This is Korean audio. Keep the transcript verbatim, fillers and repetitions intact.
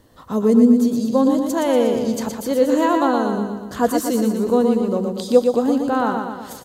아 왠지 이번 회차에 이 잡지를 사야만 가질 수 있는 물건이고 너무 귀엽고 하니까